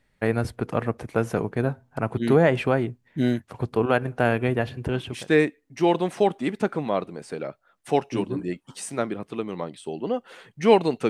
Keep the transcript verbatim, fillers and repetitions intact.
اي ناس بتقرب تتلزق وكده، انا كنت Hı. واعي شويه، Hı. فكنت اقول له يعني انت جاي دي عشان تغش وكده. İşte Jordan Ford diye bir takım vardı mesela. Ford Hı Jordan hı. diye. İkisinden biri, hatırlamıyorum hangisi olduğunu. Jordan